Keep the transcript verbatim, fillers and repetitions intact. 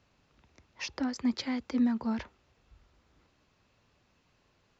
что означает имя гор